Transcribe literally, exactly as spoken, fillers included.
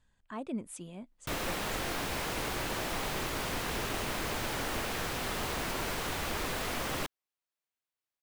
I didn't see it, said Grace.